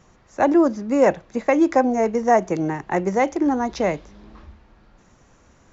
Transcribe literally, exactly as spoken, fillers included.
салют сбер приходи ко мне обязательно обязательно начать